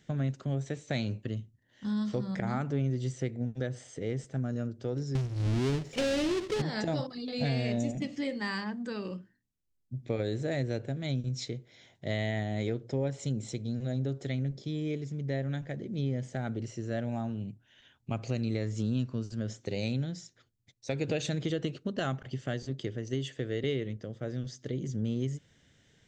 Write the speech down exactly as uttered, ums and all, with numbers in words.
Comento com você sempre. Aham. Focado, indo de segunda a sexta, malhando todos os dias. Eita, Então, como ele é é, disciplinado. pois é, exatamente. É, eu tô assim, seguindo ainda o treino que eles me deram na academia, sabe? Eles fizeram lá um, uma planilhazinha com os meus treinos. Só que eu tô achando que já tem que mudar, porque faz o quê? Faz desde fevereiro, então fazem uns três meses